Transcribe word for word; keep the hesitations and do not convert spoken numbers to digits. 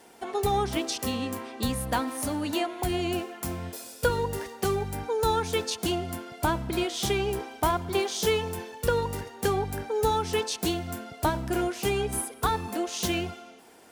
Ложечки, и станцуем мы. Тук-тук, ложечки, попляши, попляши. Тук-тук, ложечки, покружись от души.